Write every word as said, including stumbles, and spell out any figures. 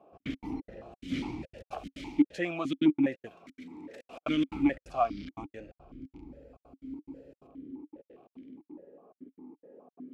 Your team was eliminated. Better luck next time, Guardian.